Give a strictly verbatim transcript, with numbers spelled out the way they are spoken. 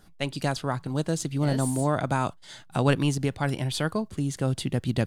thank you guys for rocking with us. If you want to yes. know more about uh, what it means to be a part of the Inner Circle, please go to w w